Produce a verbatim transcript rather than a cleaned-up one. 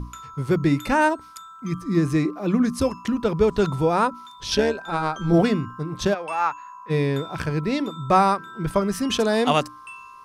ובעיקר זה עלול ליצור תלות הרבה יותר גבוהה של המורים, אנשי ההוראה החרדים, במפרנסים שלהם. אבל